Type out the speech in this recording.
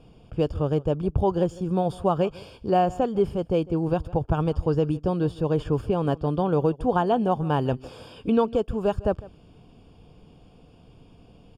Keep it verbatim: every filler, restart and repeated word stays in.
pu être rétabli progressivement en soirée. La salle des fêtes a été ouverte pour permettre aux habitants de se réchauffer en attendant le retour à la normale. Une enquête ouverte à